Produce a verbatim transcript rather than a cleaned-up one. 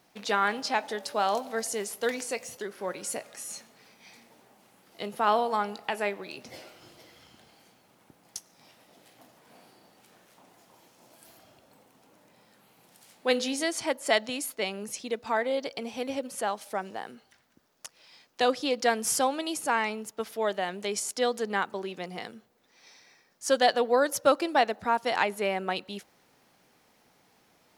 John chapter twelve, verses thirty-six through forty-six. And follow along as I read. When Jesus had said these things, he departed and hid himself from them. Though he had done so many signs before them, they still did not believe in him. So that the word spoken by the prophet Isaiah might be